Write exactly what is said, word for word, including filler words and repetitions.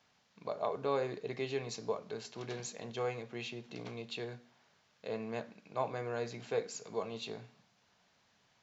but outdoor education is about the students enjoying appreciating nature and me~ not memorizing facts about nature